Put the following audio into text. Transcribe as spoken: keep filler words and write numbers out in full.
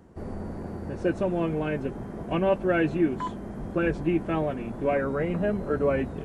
It said something along the lines of unauthorized use, Class D felony. Do I arraign him or do I